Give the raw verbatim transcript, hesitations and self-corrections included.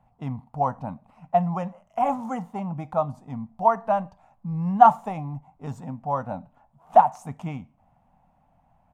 important. And when everything becomes important, nothing is important. That's the key.